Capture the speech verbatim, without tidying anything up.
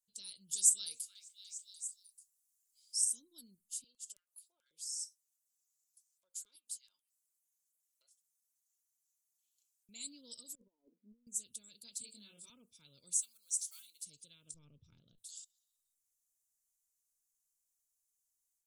that and just like, someone changed our course, or tried to. Manual override means it got taken out of autopilot, or someone was trying to take it out of autopilot.